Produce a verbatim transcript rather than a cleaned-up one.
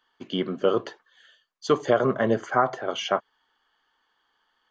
gegeben wird, sofern eine Vaterschaft